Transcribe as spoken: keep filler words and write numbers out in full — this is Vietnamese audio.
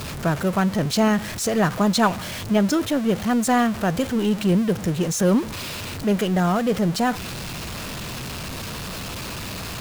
và cơ quan thẩm tra sẽ là quan trọng nhằm giúp cho việc tham gia và tiếp thu ý kiến được thực hiện sớm. Bên cạnh đó, để thẩm tra